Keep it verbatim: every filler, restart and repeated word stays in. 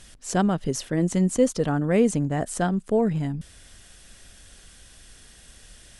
Some of his friends insisted on raising that sum for him.